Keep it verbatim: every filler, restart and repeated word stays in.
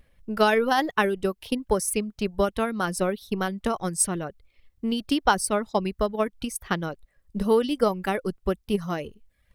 গড়ৱাল আৰু দক্ষিণ পশ্চিম তিব্বতৰ মাজৰ সীমান্ত অঞ্চলত নীতি পাছৰ সমীপৱৰ্তী স্থানত ধৌলিগংগাৰ উৎপত্তি হয়।